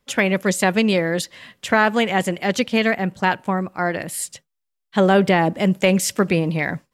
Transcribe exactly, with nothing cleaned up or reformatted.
trainer for seven years, traveling as an educator and platform artist. Hello, Deb, and thanks for being here.